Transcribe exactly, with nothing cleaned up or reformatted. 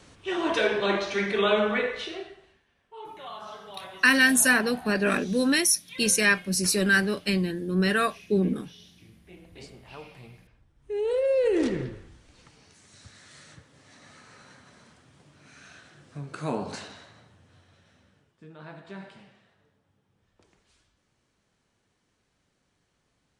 Ha lanzado cuatro álbumes y se ha posicionado en el número uno. I'm cold. Didn't I have a jacket?